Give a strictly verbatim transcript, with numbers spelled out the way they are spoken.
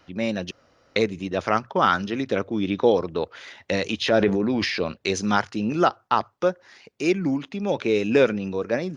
di manager editi da Franco Angeli, tra cui ricordo eh, H R Evolution e Smarting App, e l'ultimo che è Learning Organization,